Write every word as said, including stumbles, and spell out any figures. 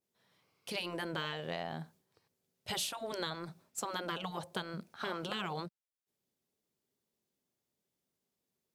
kring den där personen som den där låten handlar om.